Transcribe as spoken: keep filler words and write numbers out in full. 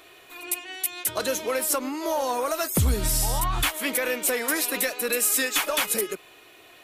I just wanted some more, I'll have a twist. Think I didn't take risks to get to this sitch, don't take the